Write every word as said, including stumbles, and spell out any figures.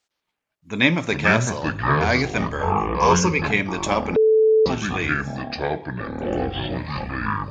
The name of the the castle, of the castle Agathenburg, also became the toponym village name.